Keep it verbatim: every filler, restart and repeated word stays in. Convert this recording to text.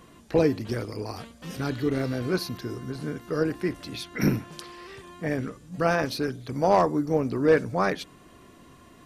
played together a lot, and I'd go down there and listen to them. It was in the early fifties. And Brian said, tomorrow we're going to the Red and Whites.